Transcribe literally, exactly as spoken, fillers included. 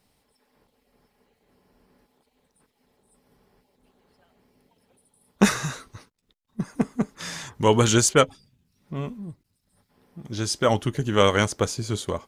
Bon, bah, j'espère. Hmm. J'espère en tout cas qu'il va rien se passer ce soir.